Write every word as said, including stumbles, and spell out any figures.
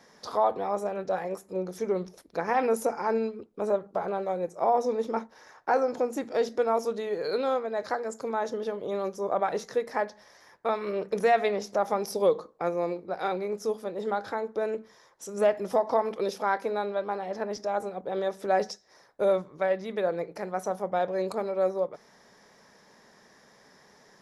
traut mir auch seine da engsten Gefühle und Geheimnisse an, was er bei anderen Leuten jetzt auch so nicht macht. Also im Prinzip, ich bin auch so die, ne, wenn er krank ist, kümmere ich mich um ihn und so, aber ich krieg halt ähm, sehr wenig davon zurück. Also im, im Gegenzug, wenn ich mal krank bin, was selten vorkommt und ich frage ihn dann, wenn meine Eltern nicht da sind, ob er mir vielleicht, äh, weil die mir dann kein Wasser vorbeibringen können oder so,